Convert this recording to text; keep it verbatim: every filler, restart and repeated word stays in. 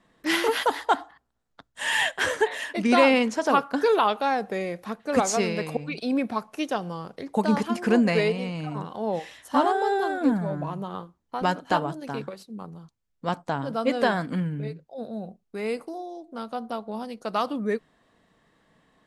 일단 미래엔 찾아올까? 밖을 나가야 돼. 밖을 나가는데 거기 그치. 이미 바뀌잖아. 거긴 일단 그, 한국 그렇네. 외니까 어 사람 만나는 게 더 아, 많아. 한 맞다, 하는 게 맞다. 훨씬 많아. 근데 맞다. 나는 일단, 외, 음. 어, 어, 외국 나간다고 하니까 나도 외국